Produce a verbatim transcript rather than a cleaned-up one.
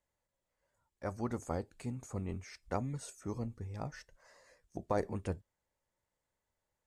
Er wurde weitgehend von den Stammesführern beherrscht, wobei unter